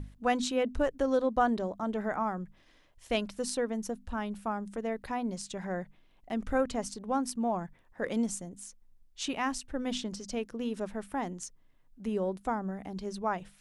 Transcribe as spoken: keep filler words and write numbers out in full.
when she had put the little bundle under her arm, thanked the servants of Pine Farm for their kindness to her, and protested once more her innocence. She asked permission to take leave of her friends, the old farmer and his wife.